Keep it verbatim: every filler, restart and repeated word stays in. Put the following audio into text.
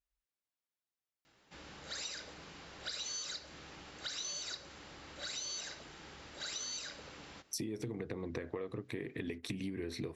Sí, estoy completamente de acuerdo. Creo que el equilibrio es lo